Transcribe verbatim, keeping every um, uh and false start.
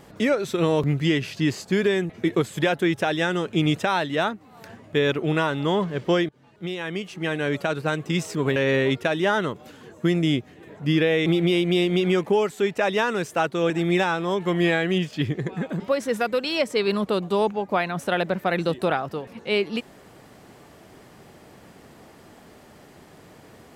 Io sono un PhD student, ho studiato italiano in Italia per un anno e poi i miei amici mi hanno aiutato tantissimo per l'italiano, quindi direi il mio, mio, mio corso italiano è stato di Milano con i miei amici. Poi sei stato lì e sei venuto dopo qua in Australia per fare il dottorato. E lì